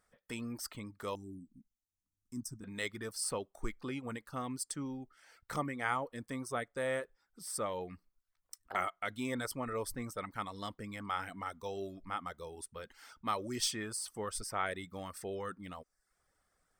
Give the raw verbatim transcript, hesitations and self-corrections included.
things can go into the negative so quickly when it comes to coming out and things like that. So uh, again, that's one of those things that I'm kind of lumping in my, my goal, not my goals, but my wishes for society going forward. You know,